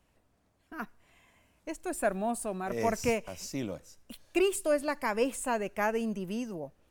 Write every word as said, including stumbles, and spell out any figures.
Esto es hermoso, Omar, es, porque así lo es. Cristo es la cabeza de cada individuo.